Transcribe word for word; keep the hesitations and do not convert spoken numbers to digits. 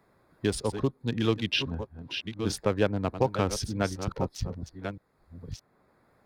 Jest okrutny i logiczny, wystawiany na pokaz i na licytację.